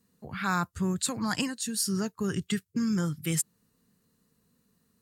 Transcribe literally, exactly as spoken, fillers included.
har på to hundrede og enogtyve sider gået i dybden med Vest.